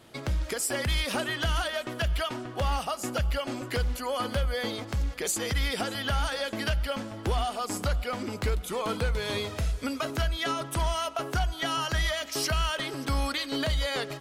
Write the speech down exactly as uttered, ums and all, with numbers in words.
كسيري هر لا يقدكم وهصدكم كتولوي كسيري هر لا يقدكم وهصدكم كتولوي من بثنيا تو بثنيا ليك شارين دورين ليك